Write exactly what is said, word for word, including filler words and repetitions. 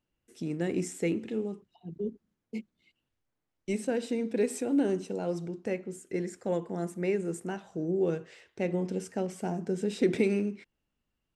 Esquina e sempre lotado. Isso eu achei impressionante lá. Os botecos, eles colocam as mesas na rua, pegam outras calçadas. Achei bem.